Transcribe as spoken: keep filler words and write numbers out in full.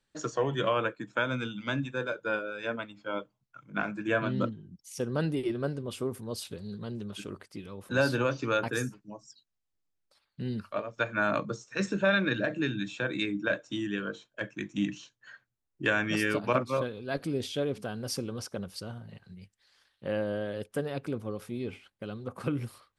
بس سعودي اه، لكن فعلا المندي ده لا، ده يمني فعلا، من عند اليمن بقى. امم بس المندي المندي مشهور في مصر، لان المندي مشهور كتير قوي في لا مصر. دلوقتي بقى ترند عكس. في مصر. امم خلاص احنا بس تحس فعلا الاكل الشرقي لا تقيل يا باشا، اكل تقيل يعني يسطا اكل بره. الشرقي، الاكل الشرقي بتاع الناس اللي ماسكه نفسها يعني. آه التاني اكل فرافير الكلام ده كله.